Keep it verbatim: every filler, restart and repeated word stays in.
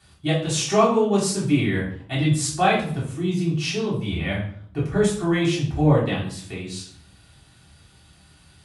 Yet the struggle was severe, and in spite of the freezing chill of the air, the perspiration poured down his face.